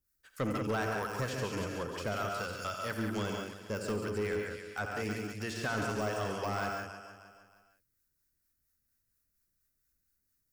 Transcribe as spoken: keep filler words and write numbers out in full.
from the Black Orchestral Network. Shout out to uh, everyone that's over there. I think this shines a light on why